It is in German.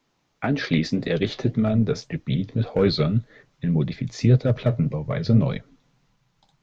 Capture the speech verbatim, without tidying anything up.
Anschließend errichtet man das Gebiet mit Häusern in modifizierter Plattenbauweise neu.